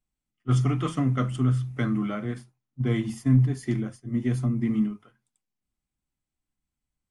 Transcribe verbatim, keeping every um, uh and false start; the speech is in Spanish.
Los frutos son cápsulas pendulares, dehiscentes y las semillas son diminutas.